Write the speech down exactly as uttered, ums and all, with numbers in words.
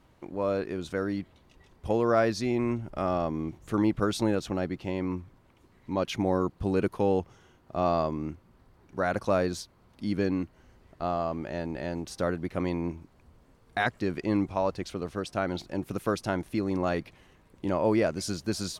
was it was very polarizing. Um, for me personally, that's when I became much more political, um, radicalized even, um, and and started becoming active in politics for the first time, and, and for the first time feeling like, you know, oh yeah, this is this is